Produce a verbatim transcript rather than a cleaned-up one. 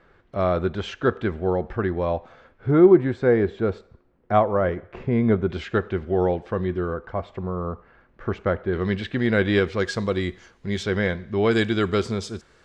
uh, the descriptive world pretty well. Who would you say is just outright king of the descriptive world from either a customer perspective? I mean, just give me an idea of like somebody, when you say, man, the way they do their business, it's